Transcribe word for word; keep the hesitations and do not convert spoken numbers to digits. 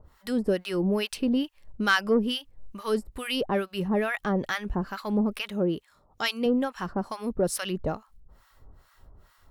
যদিও মৈথিলী, মাগহী, ভোজপুৰী আৰু বিহাৰৰ আন আন ভাষাসমূহকে ধৰি অন্যান্য ভাষাসমূহ প্ৰচলিত।